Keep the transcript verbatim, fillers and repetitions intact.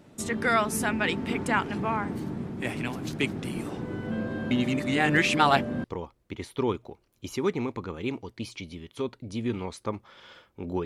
Just a girl somebody picked out in a bar. Yeah, you know, it's a big deal. Про перестройку. И сегодня мы поговорим о тысяча девятьсот девяностом годе.